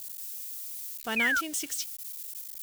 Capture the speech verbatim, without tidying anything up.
By nineteen sixty,